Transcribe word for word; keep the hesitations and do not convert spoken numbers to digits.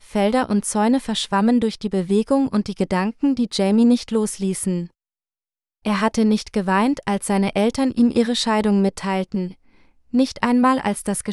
Felder und Zäune verschwammen durch die Bewegung und die Gedanken, die Jamie nicht losließen. Er hatte nicht geweint, als seine Eltern ihm ihre Scheidung mitteilten, nicht einmal als das